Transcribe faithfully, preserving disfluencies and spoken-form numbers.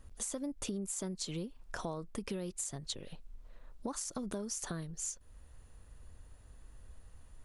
The seventeenth century, called the Great Century, was of those times.